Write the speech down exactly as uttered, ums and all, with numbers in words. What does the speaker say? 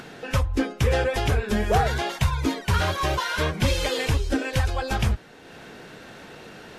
Lo que quiere que le dé.